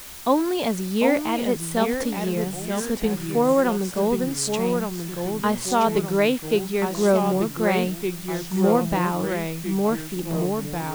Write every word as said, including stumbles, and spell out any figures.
Only as year Only added as itself year to year, itself slipping to forward year, on the golden string, on the golden I saw the gray figure grow more gray, more bowed, more feeble.